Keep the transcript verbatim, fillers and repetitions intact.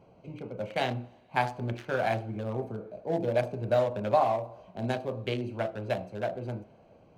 relationship with Hashem has to mature as we get over, older. It has to develop and evolve, and that's what Beis represents. It represents